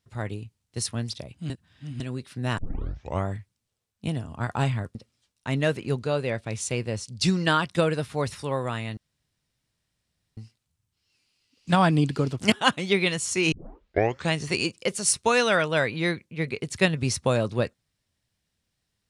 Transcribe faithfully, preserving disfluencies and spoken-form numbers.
party this Wednesday, mm-hmm. and a week from that, or, you know, our iHeart. I know that you'll go there if I say this. Do not go to the fourth floor, Ryan. Now I need to go to the fourth. You're going to see all kinds of things. It's a spoiler alert. You're, you're, it's going to be spoiled what